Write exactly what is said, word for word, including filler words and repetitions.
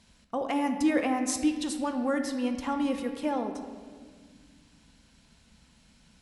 Oh, Anne, dear Anne, speak just one word to me and tell me if you're killed.